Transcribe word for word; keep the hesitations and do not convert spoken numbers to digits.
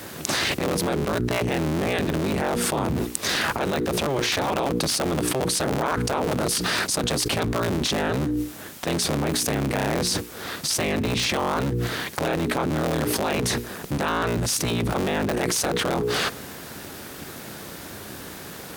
It was my birthday, and man, did we have fun. I'd like to throw a shout out to some of the folks that rocked out with us, such as Kemper and Jen. Thanks for the mic stand, guys. Sandy, Sean, glad you caught an earlier flight. Don, Steve, Amanda, et cetera.